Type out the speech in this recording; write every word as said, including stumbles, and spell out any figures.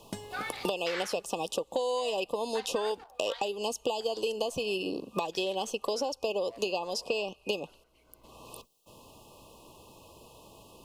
Bueno, hay una ciudad que se llama Chocó y hay como mucho, eh, hay unas playas lindas y ballenas y cosas, pero digamos que, dime.